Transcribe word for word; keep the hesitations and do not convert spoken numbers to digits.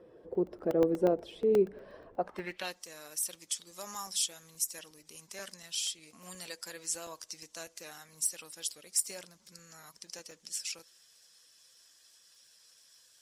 Cut care au vizat și activitatea Serviciului Vamal și a Ministerului de Interne și unele care vizau activitatea Ministerului Afacerilor Externe prin activitatea desfășurată.